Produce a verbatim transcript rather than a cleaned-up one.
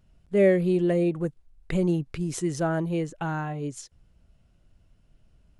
There he laid with penny pieces on his eyes.